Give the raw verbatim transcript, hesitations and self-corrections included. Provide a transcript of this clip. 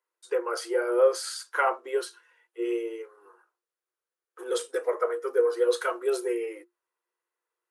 demasiados cambios, eh, los departamentos demasiados cambios de